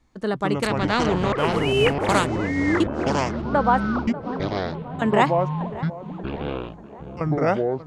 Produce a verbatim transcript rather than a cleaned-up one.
பத்துல படிக்கிறப்ப தான் உன்னோட பண்ற பண்ற